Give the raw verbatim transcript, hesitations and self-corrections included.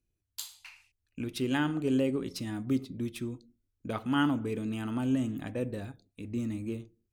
Lucilam gilego i ceng abic ducu dok man obedo nino maleng adada i dinigi.